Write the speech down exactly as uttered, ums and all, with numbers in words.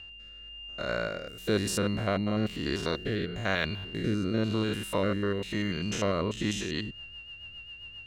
Uh, thirty-seven pound monkey is like Abe Han, who's an unlimited five-year-old human child G D.